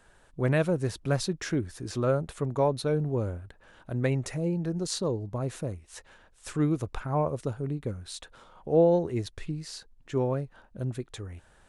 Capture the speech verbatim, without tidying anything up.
Whenever this blessed truth is learnt from God's own word and maintained in the soul by faith, through the power of the Holy Ghost, all is peace, joy, and victory.